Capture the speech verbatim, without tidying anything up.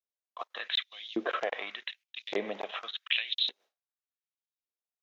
But that's why you created the game in the first place.